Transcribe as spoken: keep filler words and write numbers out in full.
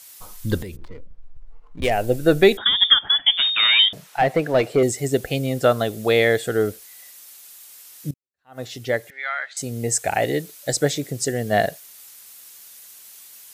the big two. Yeah, the the big. I think like his his opinions on like where sort of comics trajectory are seem misguided, especially considering that